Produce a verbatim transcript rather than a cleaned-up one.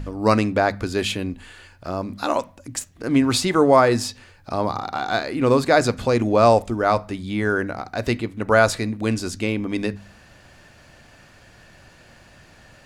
a running back position. Um, I don't. I mean, receiver wise, um, I, you know, those guys have played well throughout the year, and I think if Nebraska wins this game, I mean, they,